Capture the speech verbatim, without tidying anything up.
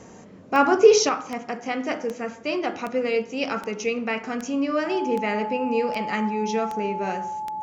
Bubble tea shops have attempted to sustain the popularity of the drink by continually developing new and unusual flavours.